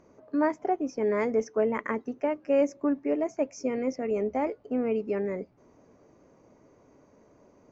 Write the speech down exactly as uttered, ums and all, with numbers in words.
más tradicional de escuela ática que esculpió las secciones oriental y meridional.